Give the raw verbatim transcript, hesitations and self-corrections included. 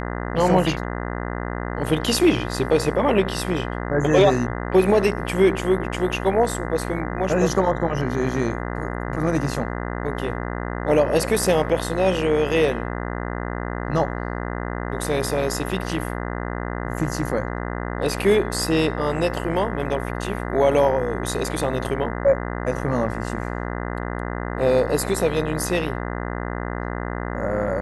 Non, Ça, on moi, fait je- qui? on fait le qui suis-je. C'est pas, c'est pas mal le qui suis-je. Vas-y, vas-y, Regarde, vas-y. pose-moi des. Tu veux, tu veux, tu veux que je commence ou parce que moi je Vas-y, pense. je commence, comment j'ai... j'ai- j'ai- Pose-moi des questions. Ok. Alors, est-ce que c'est un personnage euh, réel? Non. Donc ça, ça- c'est fictif. Fictif, ouais. Est-ce que c'est un être humain, même dans le fictif? Ou alors, euh, c'est- est-ce que c'est un être humain? Ouais. Être humain dans le fictif. Euh, est-ce que ça vient d'une série? Euh,